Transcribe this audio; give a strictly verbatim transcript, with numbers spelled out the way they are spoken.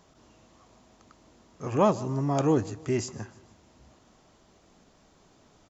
роза на морозе песня